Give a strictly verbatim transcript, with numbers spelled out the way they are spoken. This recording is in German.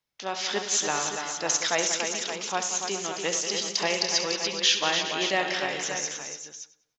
Etwa Fritzlar. Das Kreisgebiet umfasste den nordwestlichen Teil des heutigen Schwalm-Eder-Kreises.